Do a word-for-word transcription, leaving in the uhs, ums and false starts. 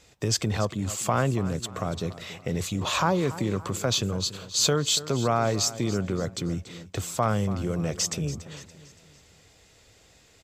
This can help you find your next project, and if you hire theater professionals, search the Rise Theater Directory to find your next team.